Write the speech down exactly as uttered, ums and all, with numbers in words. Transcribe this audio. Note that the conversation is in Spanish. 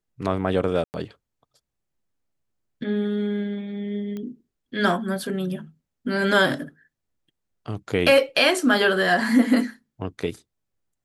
No es mayor de edad, vaya. Mm, no, no es un niño. No, no, Ok, e- es mayor de edad. ok.